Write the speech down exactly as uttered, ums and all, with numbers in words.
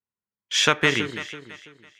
Chapéry.